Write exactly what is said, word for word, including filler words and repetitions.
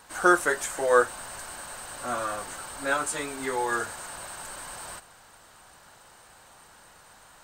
perfect for uh, mounting your